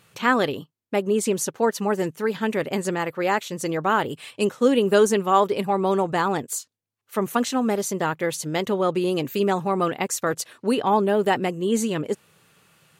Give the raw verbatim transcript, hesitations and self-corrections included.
Vitality. Magnesium supports more than three hundred enzymatic reactions in your body, including those involved in hormonal balance. From functional medicine doctors to mental well-being and female hormone experts, we all know that magnesium is